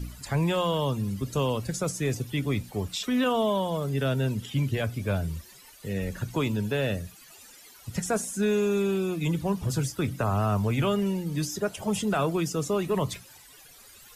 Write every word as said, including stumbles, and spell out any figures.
작년부터 텍사스에서 뛰고 있고 칠 년이라는 긴 계약 기간 예, 갖고 있는데 텍사스 유니폼을 벗을 수도 있다. 뭐 이런 뉴스가 조금씩 나오고 있어서 이건 어떻게